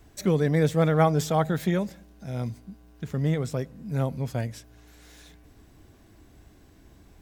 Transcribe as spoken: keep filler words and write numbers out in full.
School, they made us run around the soccer field. Um, for me, it was like, no, no thanks.